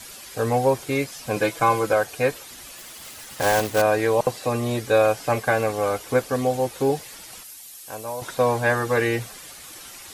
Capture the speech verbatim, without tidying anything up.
removal keys, and they come with our kit. And uh, you'll also need uh, some kind of a clip removal tool. And also everybody